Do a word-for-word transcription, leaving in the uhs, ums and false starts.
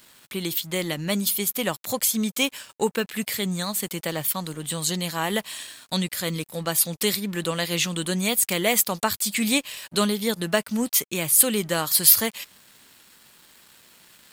Les fidèles à manifester leur proximité au peuple ukrainien. C'était à la fin de l'audience générale. En Ukraine, les combats sont terribles dans la région de Donetsk, à l'est en particulier, dans les villes de Bakhmout et à Soledar. Ce serait